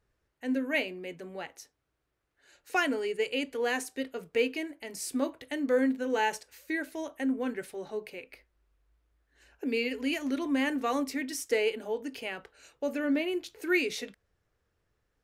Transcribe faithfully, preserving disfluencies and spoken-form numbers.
and the rain made them wet. Finally, they ate the last bit of bacon and smoked and burned the last fearful and wonderful hoe cake. Immediately, a little man volunteered to stay and hold the camp, while the remaining three should